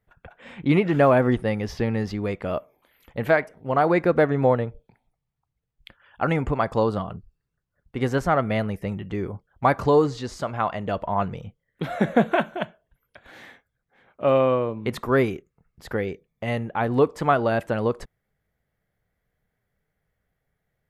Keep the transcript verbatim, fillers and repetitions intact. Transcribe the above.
You need to know everything as soon as you wake up. In fact, when I wake up every morning, I don't even put my clothes on because that's not a manly thing to do. My clothes just somehow end up on me. um, it's great. It's great. And I look to my left and I look to